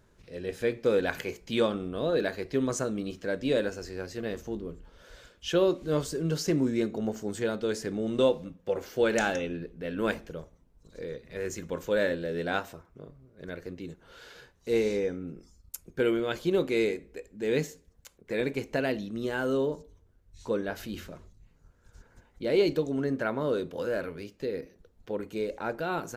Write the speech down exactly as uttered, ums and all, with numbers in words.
el efecto de la gestión, ¿no? De la gestión más administrativa de las asociaciones de fútbol. Yo no sé, no sé muy bien cómo funciona todo ese mundo por fuera del, del nuestro, eh, es decir, por fuera de la, de la A F A, ¿no? En Argentina. Eh, pero me imagino que debes tener que estar alineado con la FIFA. Y ahí hay todo como un entramado de poder, ¿viste? Porque acá